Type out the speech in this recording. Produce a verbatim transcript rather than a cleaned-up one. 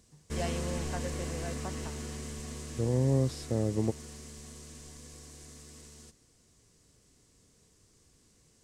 E aí o cada T V vai passar. Nossa, vamos